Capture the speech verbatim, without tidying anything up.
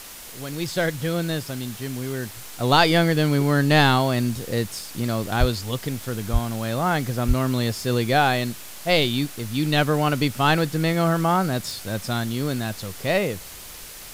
when we started doing this, I mean, Jim, we were a lot younger than we were now, and it's, you know, I was looking for the going away line because I'm normally a silly guy, and hey, you if you never want to be fine with Domingo Germán, that's that's on you, and that's okay. If